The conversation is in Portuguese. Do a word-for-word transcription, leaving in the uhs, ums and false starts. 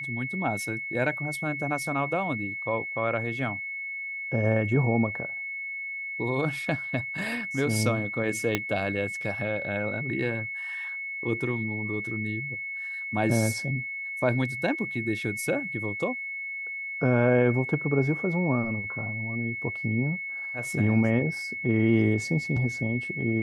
Muito massa. E era correspondente internacional da onde? Qual, qual era a região? É, de Roma, cara. Poxa, meu Sim. sonho conhecer a Itália, cara. Ela ali é outro mundo, outro nível. É, Mas sim. faz muito tempo que deixou de ser, que voltou? É, eu voltei pro Brasil faz um ano, cara, um ano e pouquinho, e um Recente. mês, e sim, sim, recente,